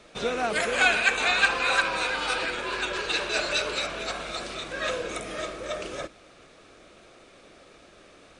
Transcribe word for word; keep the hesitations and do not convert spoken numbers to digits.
Shut up. Shut up.